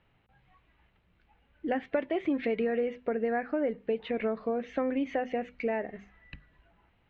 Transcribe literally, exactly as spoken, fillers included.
Las partes inferiores por debajo del pecho rojo son grisáceas claras.